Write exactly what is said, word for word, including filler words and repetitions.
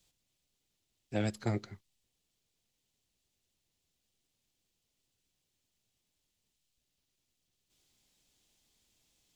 Evet kanka.